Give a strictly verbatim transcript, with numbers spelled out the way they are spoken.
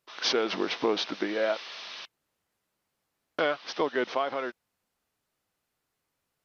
says we're supposed to be at. Yeah, still good, five hundred.